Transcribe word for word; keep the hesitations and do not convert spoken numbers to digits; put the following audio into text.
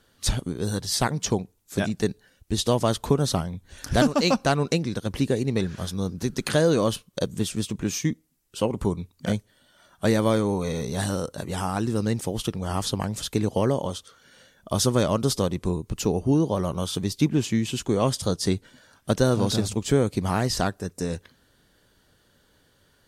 hvad hedder det, sangtung, fordi ja. den består faktisk kun af sangen. Der er nogle, en, der er nogle enkelte replikker indimellem og sådan noget, men det, det krævede jo også, at hvis, hvis du blev syg, så var du på den, ja. ikke? Og jeg var jo, øh, jeg havde, jeg har aldrig været med i en forestilling, hvor jeg har haft så mange forskellige roller også. Og så var jeg understudy på, på to af hovedrollerne også, så hvis de blev syge, så skulle jeg også træde til. Og der havde vores okay. instruktør, Kim Harry, sagt, at, øh,